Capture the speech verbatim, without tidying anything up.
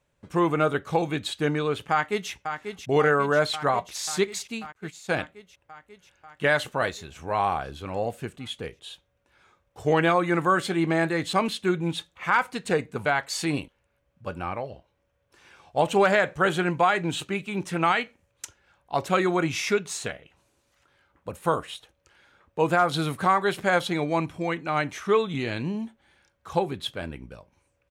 Approve another COVID stimulus package. Package. Border arrests drop sixty percent. Gas prices rise in all fifty states. Cornell University mandates some students have to take the vaccine, but not all. Also ahead, President Biden speaking tonight. I'll tell you what he should say. But first, both houses of Congress passing a one point nine trillion dollars COVID spending bill.